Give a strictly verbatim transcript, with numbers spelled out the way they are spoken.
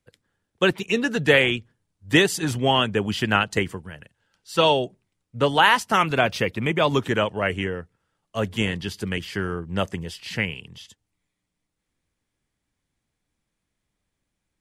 But at the end of the day, this is one that we should not take for granted. So the last time that I checked, and maybe I'll look it up right here again just to make sure nothing has changed.